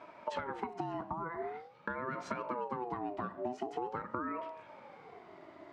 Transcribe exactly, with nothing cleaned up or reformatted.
Chapter fifteen, or...